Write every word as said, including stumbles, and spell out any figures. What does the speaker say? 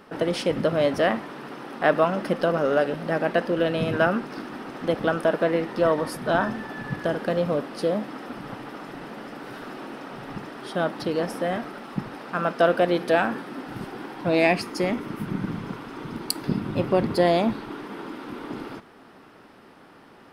তাড়াতাড়ি সেদ্ধ হয়ে যায় এবং খেতেও ভালো লাগে। ঢাকাটা তুলে নিয়ে এলাম, দেখলাম তরকারির কি অবস্থা। তরকারি হচ্ছে, সব ঠিক আছে। আমার তরকারিটা হয়ে আসছে। এ পর্যায়ে